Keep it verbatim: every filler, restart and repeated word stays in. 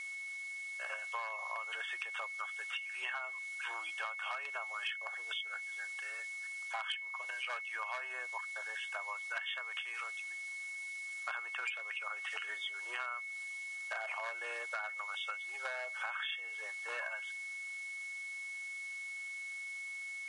با آدرس کتاب نقطه تیوی هم رویدادهای نمایشگاه رو به صورت زنده پخش میکنه. رادیوهای مختلف، دوازده شبکه رادیویی و همینطور شبکه های تلویزیونی هم در حال برنامه سازی و پخش زنده از